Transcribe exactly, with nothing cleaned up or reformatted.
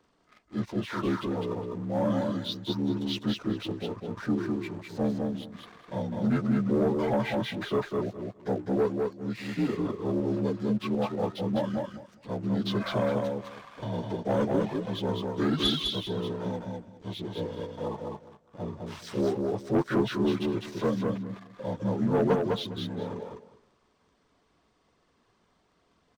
infiltrated our minds through the speakers of our computers or phones. Um, we need to be more cautious and careful about what, what we hear or let into our hearts and minds. Uh, we need to have uh, the Bible as our base, as our, um, as a, uh, our, our, for, our fortress really to defend. Uh, no, you know what, listen to